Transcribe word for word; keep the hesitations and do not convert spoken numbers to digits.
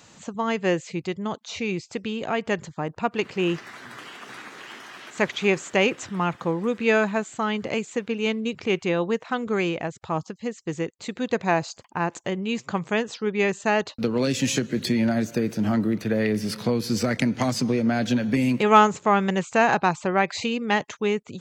survivors who did not choose to be identified publicly. Secretary of State Marco Rubio has signed a civilian nuclear deal with Hungary as part of his visit to Budapest. At a news conference, Rubio said, "The relationship between the United States and Hungary today is as close as I can possibly imagine it being." Iran's Foreign Minister Abbas Araghchi met with